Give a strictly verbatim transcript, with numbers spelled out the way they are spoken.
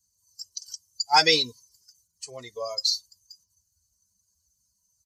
I mean, twenty bucks.